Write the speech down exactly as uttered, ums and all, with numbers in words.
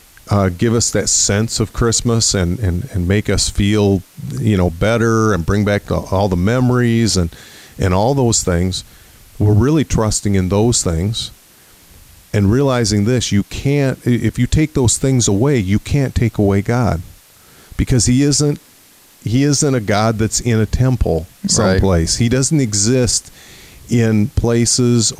uh, give us that sense of Christmas and, and, and make us feel, you know, better and bring back the, all the memories and, and all those things. We're really trusting in those things and realizing this, you can't, if you take those things away, you can't take away God, because he isn't, he isn't a God that's in a temple someplace. Right. He doesn't exist in places